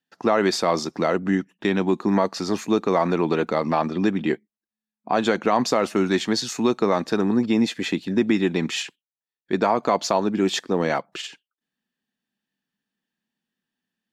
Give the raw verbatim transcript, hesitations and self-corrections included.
Lıklar ve sazlıklar büyüklüklerine bakılmaksızın sulak alanlar olarak adlandırılabiliyor. Ancak Ramsar Sözleşmesi sulak alan tanımını geniş bir şekilde belirlemiş ve daha kapsamlı bir açıklama yapmış.